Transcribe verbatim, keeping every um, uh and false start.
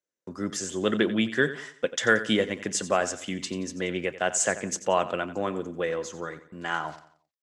groups is a little bit weaker, but Turkey, I think, could surprise a few teams, maybe get that second spot, but I'm going with Wales right now.